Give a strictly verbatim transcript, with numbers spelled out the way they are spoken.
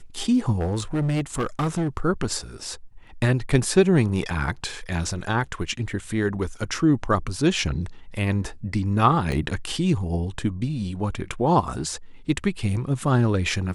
Keyholes were made for other purposes, and considering the act as an act which interfered with a true proposition and denied a keyhole to be what it was, it became a violation of